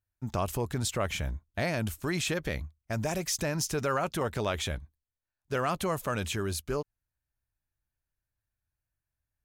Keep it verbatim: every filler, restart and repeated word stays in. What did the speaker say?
thoughtful construction, and free shipping. And that extends to their outdoor collection. Their outdoor furniture is built